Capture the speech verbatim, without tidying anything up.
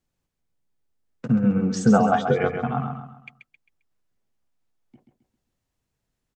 うん、素直な人を選ぶかな。